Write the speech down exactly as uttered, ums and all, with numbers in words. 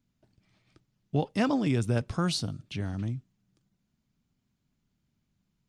Well, Emily is that person, Jeremy.